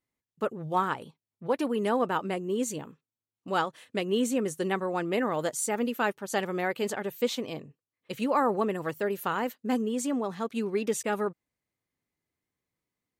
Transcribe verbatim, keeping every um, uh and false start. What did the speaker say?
But why? What do we know about magnesium? Well, magnesium is the number one mineral that seventy-five percent of Americans are deficient in. If you are a woman over thirty-five, magnesium will help you rediscover